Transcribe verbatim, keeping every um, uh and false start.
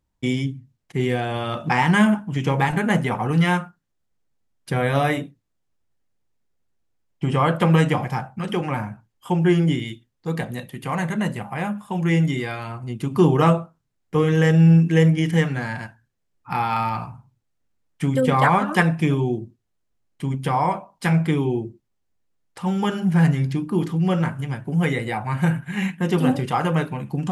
thì, thì ờ, bán á, chú chó bán rất là giỏi luôn nha. Trời ơi, chú chó trong đây giỏi thật. Nói chung là không riêng gì, tôi cảm nhận chú chó này rất là giỏi á, không riêng gì ờ, những chú cừu đâu. Tôi lên lên ghi thêm là à, chú Chú chó chó. chăn cừu, chú chó chăn cừu thông minh và những chú cừu thông minh à, nhưng mà cũng hơi dài dòng á. Nói chung là chú chó trong đây cũng cũng